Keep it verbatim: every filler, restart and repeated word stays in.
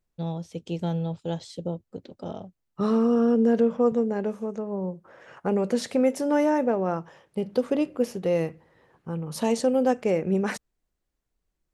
の赤眼のフラッシュバックとか。ああ、なるほど、なるほど。あの、私、鬼滅の刃は、ネットフリックスで、あの、最初のだけ見ました。